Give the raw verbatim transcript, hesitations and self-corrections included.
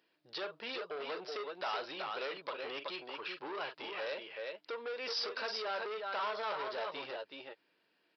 जब भी ओवन से ताजी ब्रेड पकने की खुशबू आती है तो मेरी सुखद यादें ताजा हो जाती हैं।